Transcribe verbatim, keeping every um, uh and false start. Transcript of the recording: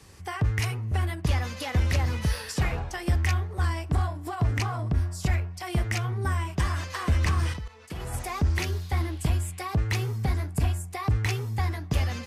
That pink venom, get 'em, get 'em, get 'em. Straight till you don't like. Whoa, whoa, whoa. Straight till you don't like. Ah, ah, ah. Taste that pink venom, taste that pink venom, taste that pink venom. Get 'em,